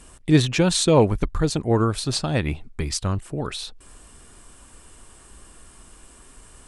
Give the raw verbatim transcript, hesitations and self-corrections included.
It is just so with the present order of society based on force.